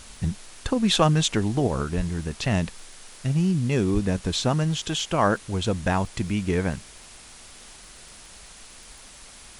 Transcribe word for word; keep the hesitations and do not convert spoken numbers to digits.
And Toby saw Mister Lord enter the tent, and he knew that the summons to start was about to be given.